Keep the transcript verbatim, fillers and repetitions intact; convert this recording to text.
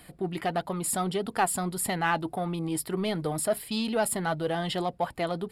Pública da Comissão de Educação do Senado com o ministro Mendonça Filho, a senadora Ângela Portela do